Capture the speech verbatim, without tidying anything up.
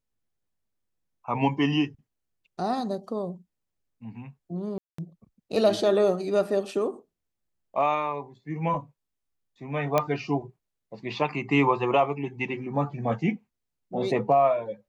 À Montpellier. Ah, d'accord. Mm-hmm. Mm. Et la chaleur, il va faire chaud? Ah, sûrement. Sûrement, il va faire chaud. Parce que chaque été, c'est vrai, avec le dérèglement climatique, on ne oui. sait pas,